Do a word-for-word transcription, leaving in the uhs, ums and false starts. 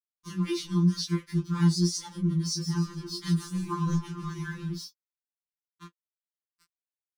The regional district comprises seven municipalities and other rural and rural areas.